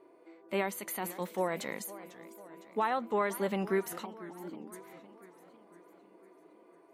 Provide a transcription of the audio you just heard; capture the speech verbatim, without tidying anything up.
They are successful foragers. Wild boars live in groups called